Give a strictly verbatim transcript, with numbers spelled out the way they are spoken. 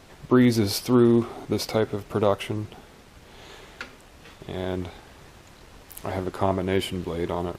breezes through this type of production, and I have a combination blade on it